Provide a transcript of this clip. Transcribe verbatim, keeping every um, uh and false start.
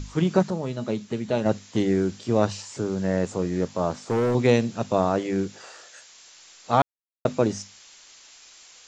振り方もなんか行ってみたいなっていう気はするね。そういうやっぱ草原、やっぱああいう、あやっぱり